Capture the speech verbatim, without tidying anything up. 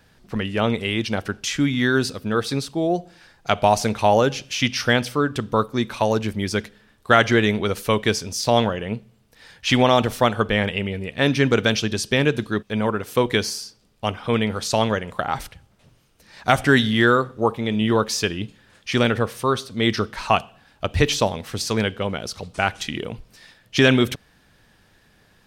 From a young age, and after two years of nursing school at Boston College, she transferred to Berklee College of Music, graduating with a focus in songwriting. She went on to front her band Amy and the Engine, but eventually disbanded the group in order to focus on honing her songwriting craft. After a year working in New York City, she landed her first major cut, a pitch song for Selena Gomez called Back to You. She then moved to